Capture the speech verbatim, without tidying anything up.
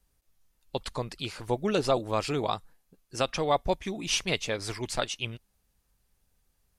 Odkąd ich w ogóle zauważyła, zaczęła popiół i śmiecie zrzucać im.